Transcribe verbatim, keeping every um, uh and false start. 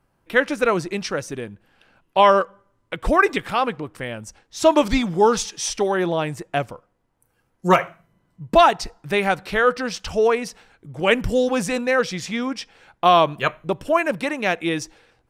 characters that I was interested in are, according to comic book fans, some of the worst storylines ever. Right. But they have characters, toys. Gwenpool was in there. She's huge. Um, yep. The point I'm getting at is